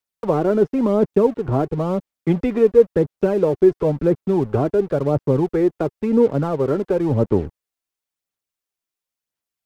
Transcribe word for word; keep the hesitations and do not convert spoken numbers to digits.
વારાણસીમાં ચૌકઘાટમાં integrated textile office કોમ્પ્લેક્સનું ઉદ્ઘાટન કરવા સ્વરૂપે તકતીનું અનાવરણ કર્યું હતું.